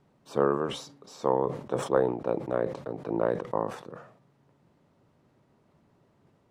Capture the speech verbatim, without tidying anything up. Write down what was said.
Observers saw the flame that night and the night after.